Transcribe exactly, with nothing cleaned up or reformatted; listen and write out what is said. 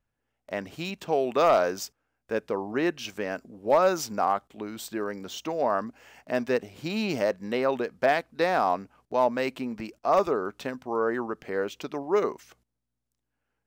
And he told us that the ridge vent was knocked loose during the storm and that he had nailed it back down while making the other temporary repairs to the roof.